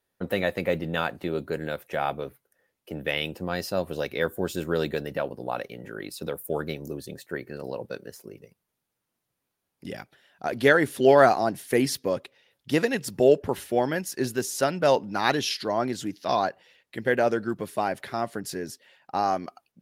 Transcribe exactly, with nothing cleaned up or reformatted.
one thing I think I did not do a good enough job of conveying to myself was like Air Force is really good and they dealt with a lot of injuries. So their four game losing streak is a little bit misleading. Yeah. Uh, Gary Flora on Facebook, given its bowl performance, is the Sun Belt not as strong as we thought compared to other group of five conferences? Um,